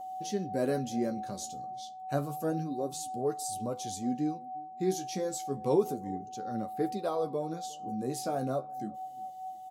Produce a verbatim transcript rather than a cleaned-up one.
Attention BetMGM customers. Have a friend who loves sports as much as you do? Here's a chance for both of you to earn a fifty dollars bonus when they sign up through